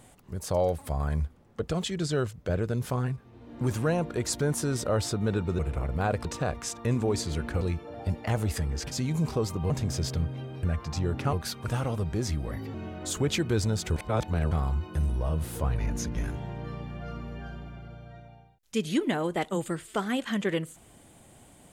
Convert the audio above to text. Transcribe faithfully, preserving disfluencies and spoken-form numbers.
It's all fine. But don't you deserve better than fine? With Ramp, expenses are submitted with an automatic text, invoices are coded, and everything is so you can close the booking system connected to your accounts without all the busy work. Switch your business to Ramp dot com and love finance again. Did you know that over five hundred